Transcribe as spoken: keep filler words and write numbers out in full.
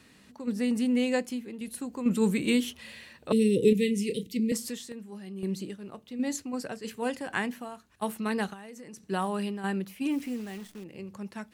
Sehen Sie negativ in die Zukunft, so wie ich? Und wenn Sie optimistisch sind, woher nehmen Sie Ihren Optimismus? Also ich wollte einfach auf meiner Reise ins Blaue hinein mit vielen, vielen Menschen in Kontakt